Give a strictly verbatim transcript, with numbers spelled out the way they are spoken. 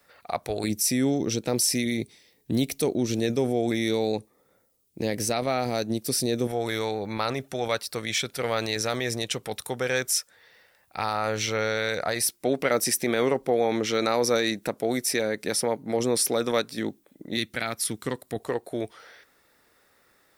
a políciu, že tam si nikto už nedovolil nejak zaváhať, nikto si nedovolil manipulovať to vyšetrovanie, zamiesť niečo pod koberec a že aj v spolupráci s tým Europolom, že naozaj tá polícia, ja som mal možnosť sledovať ju, jej prácu krok po kroku,